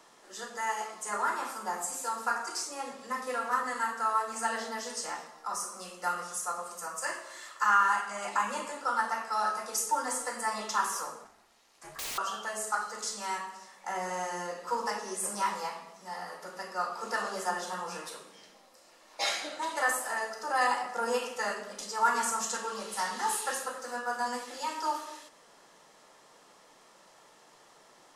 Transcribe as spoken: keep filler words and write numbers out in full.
że te działania fundacji są faktycznie nakierowane na to niezależne życie osób niewidomych i słabowidzących, a, a nie tylko na tako, takie wspólne spędzanie czasu. Że to jest faktycznie e, ku takiej zmianie, e, do tego, ku temu niezależnemu życiu. No i teraz, e, które projekty czy działania są szczególnie cenne z perspektywy badanych klientów?